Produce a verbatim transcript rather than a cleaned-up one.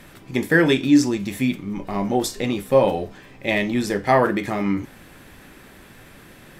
He can fairly easily defeat uh, most any foe and use their power to become